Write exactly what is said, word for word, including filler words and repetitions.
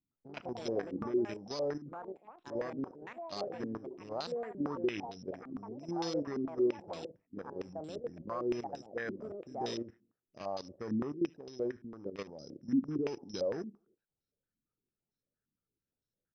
Um, so maybe it's away from another one. We, we don't know.